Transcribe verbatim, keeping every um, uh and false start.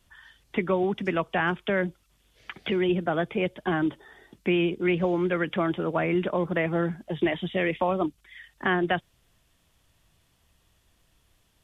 to go to be looked after, to rehabilitate and be rehomed or returned to the wild or whatever is necessary for them. And that's